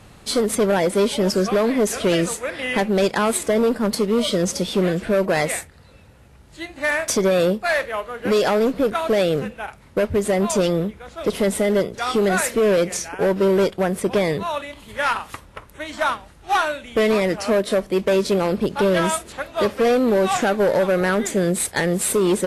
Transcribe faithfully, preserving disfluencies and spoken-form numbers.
Ancient civilizations with long histories have made outstanding contributions to human progress. Today, the Olympic flame, representing the transcendent human spirit, will be lit once again. Burning at the torch of the Beijing Olympic Games, the flame will travel over mountains and seas